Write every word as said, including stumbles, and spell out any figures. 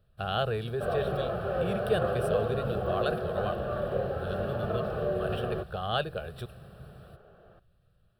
ആ റെയിൽവേ സ്റ്റേഷനിൽ ഇരിക്കാനൊക്കെ സൗകര്യങ്ങൾ വളരെ കുറവാണ്. നിന്ന് നിന്ന് മനുഷ്യന്റെ കാല് കഴിച്ചു.